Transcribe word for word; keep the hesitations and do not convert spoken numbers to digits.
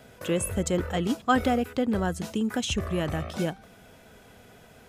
Actress सजल अली और director Nawazuddin का शुक्रिया अदा किया।